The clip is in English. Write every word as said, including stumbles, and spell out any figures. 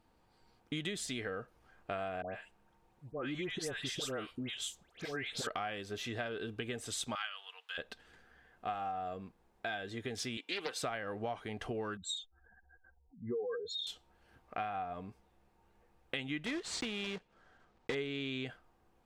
You do see her, uh, but you do see that she sort of points her eyes as she has, begins to smile a little bit. Um, as you can see Eva Sire walking towards yours. Um, and you do see a